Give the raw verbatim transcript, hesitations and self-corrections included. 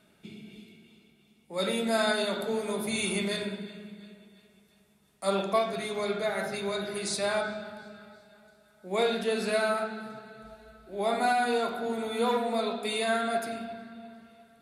ولما يكون فيه من القبر والبعث والحساب والجزاء وما يكون يوم القيامة